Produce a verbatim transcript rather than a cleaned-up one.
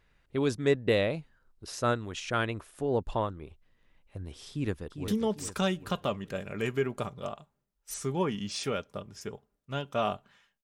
It was midday. The sun was shining full upon me, and the heat of it. 気の使い方みたいなレベル感がすごい一緒やったんですよ。なんか